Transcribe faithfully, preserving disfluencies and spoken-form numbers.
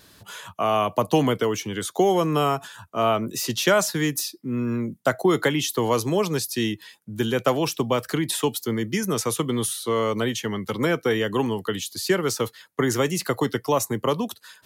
А потом это очень рискованно. А сейчас ведь м, такое количество возможностей для того, чтобы открыть собственный бизнес, особенно с наличием интернета и огромного количества сервисов, производить какой-то классный продукт,